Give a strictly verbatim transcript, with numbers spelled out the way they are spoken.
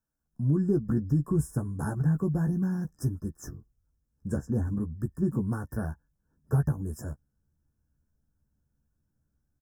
मूल्य वृद्धिको सम्भावनाको बारेमा चिन्तित छु, जसले हाम्रो बिक्रीको मात्रा घटाउनेछ।